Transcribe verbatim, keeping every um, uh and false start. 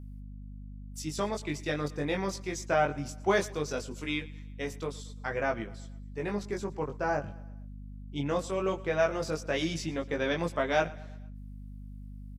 Si somos cristianos, tenemos que estar dispuestos a sufrir estos agravios. Tenemos que soportar. Y no solo quedarnos hasta ahí, sino que debemos pagar